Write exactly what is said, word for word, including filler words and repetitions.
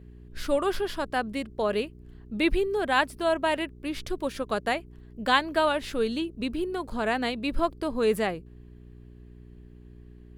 ষোড়শ শতাব্দীর পরে, বিভিন্ন রাজদরবারের পৃষ্ঠপোষকতায় গান গাওয়ার শৈলী বিভিন্ন ঘরানায় বিভক্ত হয়ে যায়।